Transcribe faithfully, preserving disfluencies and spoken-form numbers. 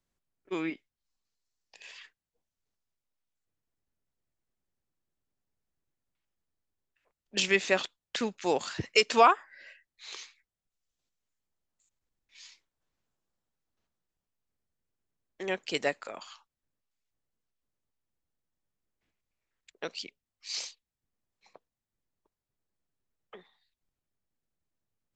Oui. Je vais faire tout pour. Et toi? Ok, d'accord. Ok.